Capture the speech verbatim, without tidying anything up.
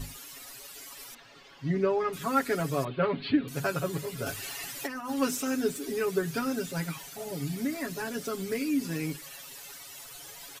You know what I'm talking about, don't you? That, I love that. And all of a sudden, it's, you know, they're done. It's like, oh, man, that is amazing.